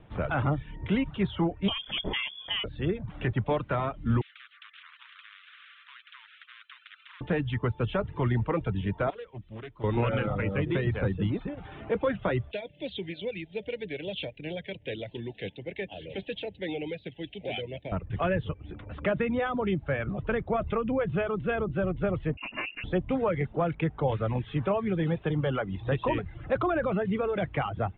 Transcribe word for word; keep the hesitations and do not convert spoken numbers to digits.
Uh-huh. Clicchi su sì, che ti porta a proteggi questa chat con l'impronta digitale oppure con, con il Face I D, Face I D sì, sì. E poi fai tap su visualizza per vedere la chat nella cartella con lucchetto, perché allora, queste chat vengono messe poi tutte Guarda. da una parte. Adesso scateniamo l'inferno. Tre quattro due zero zero zero zero sette. Se tu vuoi che qualche cosa non si trovi lo devi mettere in bella vista. È come, sì. è come le cose di valore a casa.